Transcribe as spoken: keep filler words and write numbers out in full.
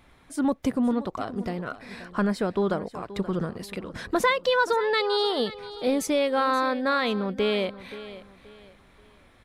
持っていくものとかみたいな話はどうだろうかっていうことなんですけど、まあ、最近はそんなに遠征がないので